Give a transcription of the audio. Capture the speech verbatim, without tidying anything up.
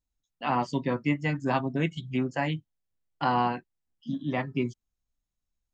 啊手表店这样子，他们都会停留在啊两点